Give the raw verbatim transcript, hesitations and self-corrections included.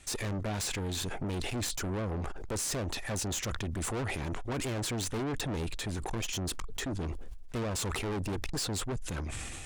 ambassadors made haste to Rome, but sent, as instructed beforehand, what answers they were to make to the questions put to them. They also carried the epistles with them.